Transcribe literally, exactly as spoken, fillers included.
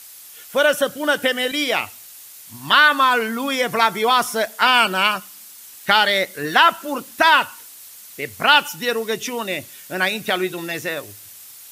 fără să pună temelia. Mama lui evlavioasă, Ana, care l-a purtat pe braț de rugăciune înaintea lui Dumnezeu.